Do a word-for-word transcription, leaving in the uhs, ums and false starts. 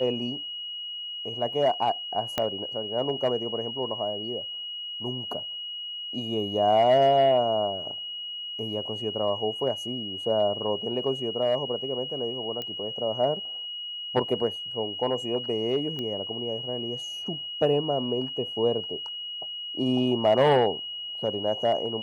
Eli es la que a, a Sabrina, Sabrina nunca metió, por ejemplo, una hoja de vida. Nunca. Y ella, ella consiguió trabajo, fue así. O sea, Rotten le consiguió trabajo prácticamente, le dijo, bueno, aquí puedes trabajar, porque pues son conocidos de ellos y la comunidad israelí es supremamente fuerte. Y, mano, Sabrina está en un